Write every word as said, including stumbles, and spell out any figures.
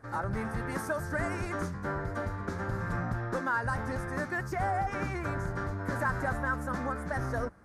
I don't mean to be so strange, but my life just took a change, 'cause I've just found someone special.